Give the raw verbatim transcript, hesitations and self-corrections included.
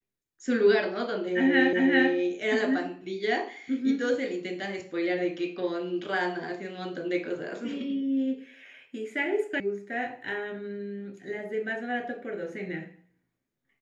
Su lugar, ¿no? Ajá, ajá, Donde era la ajá. pandilla, y Ujú. todos se le intentan espoilear de que con ranas y un montón de cosas. Sí, ¿y sabes cuál me gusta? Am, las de Más barato por docena.